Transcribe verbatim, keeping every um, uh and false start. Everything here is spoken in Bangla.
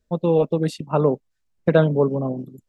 মতো অত বেশি ভালো সেটা আমি বলবো না বন্ধু।